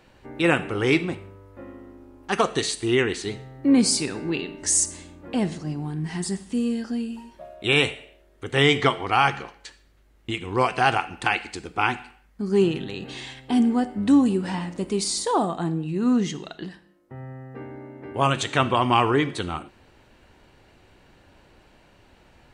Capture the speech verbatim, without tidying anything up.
You don't believe me? I got this theory, see? Monsieur Wiggs, everyone has a theory. Yeah, but they ain't got what I got. You can write that up and take it to the bank. Really? And what do you have that is so unusual? Why don't you come by my room tonight?